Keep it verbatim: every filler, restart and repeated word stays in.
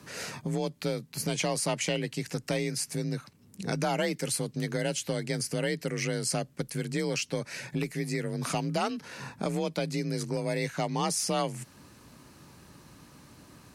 Вот сначала сообщали о каких-то таинственных... Да, Reuters, вот мне говорят, что агентство Reuters уже подтвердило, что ликвидирован Хамдан, вот один из главарей Хамаса.